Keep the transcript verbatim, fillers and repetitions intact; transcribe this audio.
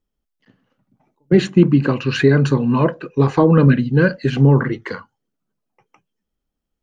Com és típic als oceans del nord, la fauna marina és molt rica.